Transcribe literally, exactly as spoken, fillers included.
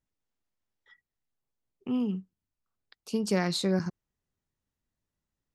嗯，听起来是个很